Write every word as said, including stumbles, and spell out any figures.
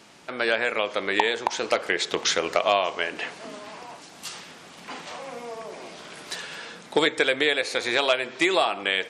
Ja Herraltamme Jeesukselta Kristukselta. Aamen. Kuvittele mielessäsi sellainen tilanne,